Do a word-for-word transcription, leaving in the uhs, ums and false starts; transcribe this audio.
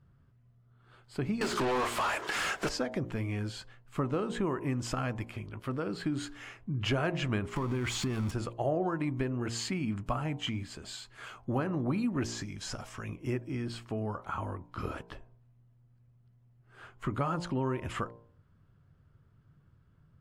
So he is glorified. The second thing is, for those who are inside the kingdom, for those whose judgment for their sins has already been received by Jesus, when we receive suffering, it is for our good, for God's glory and for